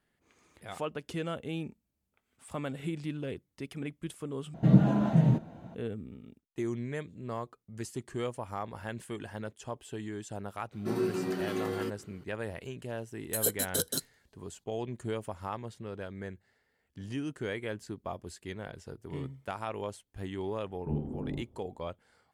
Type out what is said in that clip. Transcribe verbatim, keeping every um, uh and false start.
Ja. Folk, der kender en, fra man er helt lille af, det kan man ikke bytte for noget som... Øhm. Det er jo nemt nok, hvis det kører for ham, og han føler, at han er topseriøs, og han er ret modig sin alder, og han er sådan, jeg vil have en kæreste, jeg vil gerne, du ved, sporten kører for ham og sådan noget der, men livet kører ikke altid bare på skinner, altså, du mm. ved, der har du også perioder, hvor, du, hvor det ikke går godt,